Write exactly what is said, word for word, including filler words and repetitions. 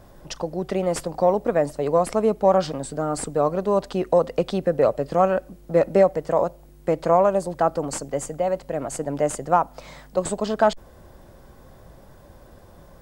U trinaestom kolu prvenstva Jugoslavije poraženi su danas u Beogradu od ekipe Beopetrola rezultatom osamdeset devet prema sedamdeset dva, dok su košarkaši